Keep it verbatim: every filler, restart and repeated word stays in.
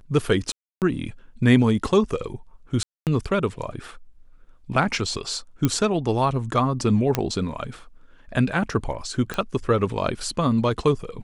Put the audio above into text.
The Fates three, namely Clotho, who spun the thread of life, Lachesis, who settled the lot of gods and mortals in life, and Atropos, who cut the thread of life spun by Clotho.